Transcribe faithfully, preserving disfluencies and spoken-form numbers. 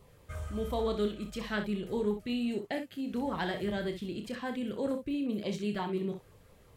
مفوض الاتحاد الأوروبي يؤكد على إرادة الاتحاد الأوروبي من أجل دعم المقاومة